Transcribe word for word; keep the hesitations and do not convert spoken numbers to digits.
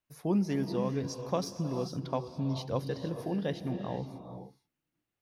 Telefonseelsorge ist kostenlos und taucht nicht auf der Telefonrechnung auf.